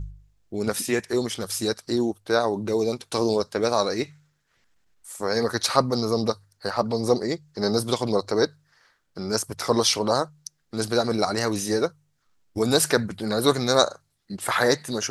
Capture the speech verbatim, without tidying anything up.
ونفسيات ايه ومش نفسيات ايه وبتاع، والجو ده انتوا بتاخدوا مرتبات على ايه. فهي ما كانتش حابه النظام ده. هي حابه نظام ايه؟ ان الناس بتاخد مرتبات، الناس بتخلص شغلها، الناس بتعمل اللي عليها والزياده. والناس كانت بت... انا عايز اقول لك ان انا في حياتي ما